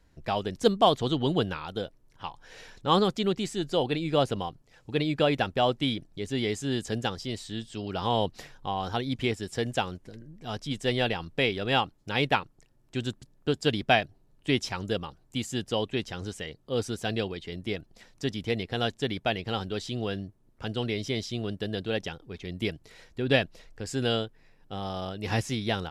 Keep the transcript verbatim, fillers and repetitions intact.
高的，正报酬是稳稳拿的。好，然后呢，进入第四周，我跟你预告什么？我跟你预告一档标的，也是也是成长性十足，然后啊、呃，它的 E P S 成长啊、呃、季增要两倍，有没有？哪一档？就是这这礼拜最强的嘛，第四周最强是谁？二四三六伟全电。这几天你看到这礼拜你看到很多新闻，盘中连线新闻等等都在讲伟全电，对不对？可是呢，呃，你还是一样啦，